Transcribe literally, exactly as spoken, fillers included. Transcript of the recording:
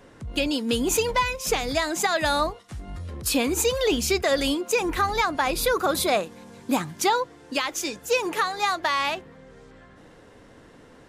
给你明星般闪亮笑容。全新李施德林健康亮白漱口水，两周牙齿健康亮白。